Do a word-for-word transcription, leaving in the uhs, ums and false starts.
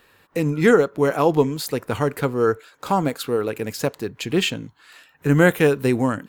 In Europe, where albums, like the hardcover comics, were like an accepted tradition, in America, they weren't.